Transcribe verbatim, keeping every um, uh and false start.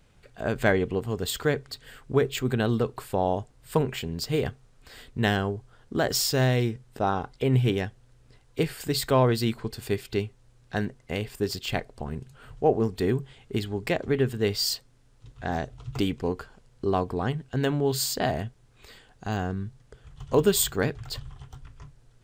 a variable of other script, which we're going to look for functions here. Now, let's say that in here, if the score is equal to fifty, and if there's a checkpoint, what we'll do is we'll get rid of this uh, debug log line, and then we'll say um, other script